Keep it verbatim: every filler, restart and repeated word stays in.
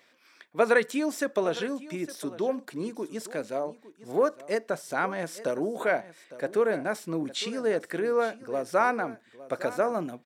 Возвратился, положил перед судом книгу и сказал: «Вот эта самая старуха, которая нас научила и открыла глаза нам, показала нам